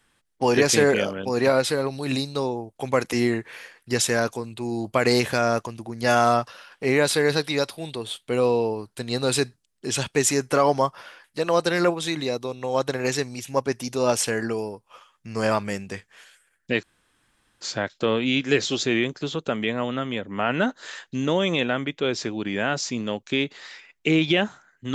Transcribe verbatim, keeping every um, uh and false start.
Podría ser, definitivamente. podría ser algo muy lindo compartir, ya sea con tu pareja, con tu cuñada, e ir a hacer esa actividad juntos, pero teniendo ese, esa especie de trauma, ya no va a tener la posibilidad o no va a tener ese mismo apetito de hacerlo nuevamente. Exacto, y le sucedió incluso también a una mi hermana, no en el ámbito de seguridad, sino que ella